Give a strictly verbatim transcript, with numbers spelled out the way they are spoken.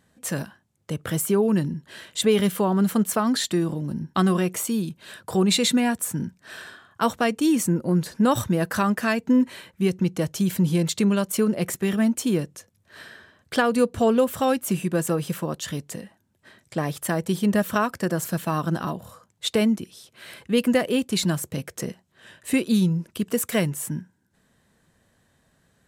Depressionen, schwere Formen von Zwangsstörungen, Anorexie, chronische Schmerzen. Auch bei diesen und noch mehr Krankheiten wird mit der tiefen Hirnstimulation experimentiert. Claudio Pollo freut sich über solche Fortschritte. Gleichzeitig hinterfragt er das Verfahren auch, ständig, wegen der ethischen Aspekte. Für ihn gibt es Grenzen.